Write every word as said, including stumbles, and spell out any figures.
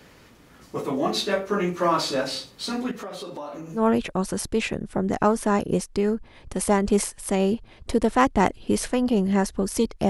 With a one-step printing process, simply press a button. Knowledge or suspicion from the outside is due, the scientists say, to the fact that his thinking has proceeded